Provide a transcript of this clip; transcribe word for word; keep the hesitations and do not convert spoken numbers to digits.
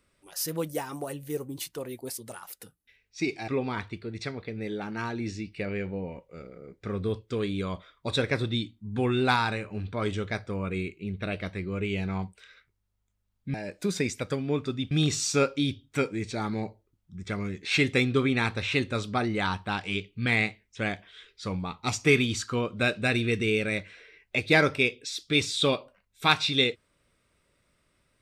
se vogliamo, è il vero vincitore di questo draft. Sì, è diplomatico. Diciamo che nell'analisi che avevo eh, prodotto io ho cercato di bollare un po' i giocatori in tre categorie, no? Eh, tu sei stato molto di miss it, diciamo, diciamo scelta indovinata, scelta sbagliata e me, cioè insomma asterisco da, da rivedere. È chiaro che spesso facile